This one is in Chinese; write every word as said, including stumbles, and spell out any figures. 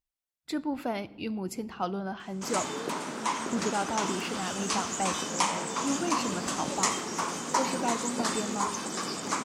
这部分与母亲讨论了很久，不知道到底是哪位长辈，又为什么讨报，这是外公那边吗？